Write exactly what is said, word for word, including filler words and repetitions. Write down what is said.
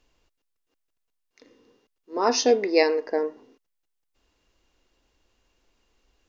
маша бьянка